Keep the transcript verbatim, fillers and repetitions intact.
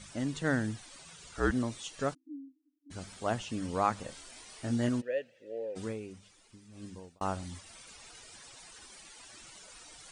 In turn, Cardinal struck me with a flashing rocket, and then red war raged through Rainbow Bottom.